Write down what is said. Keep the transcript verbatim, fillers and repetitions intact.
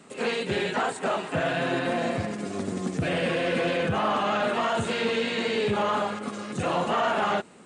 Scrivi das caffè, beva evasiva, giovara.